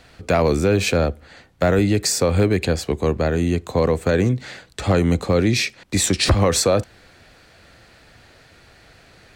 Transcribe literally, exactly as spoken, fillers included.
دوازده شب برای یک صاحب کسب و کار، برای یک کارآفرین تایم کاریش بیست و چهار ساعت.